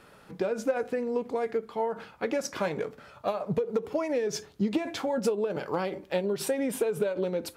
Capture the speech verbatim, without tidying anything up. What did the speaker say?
Does that thing look like a car? I guess kind of. Uh, but the point is, you get towards a limit, right? And Mercedes says that limit's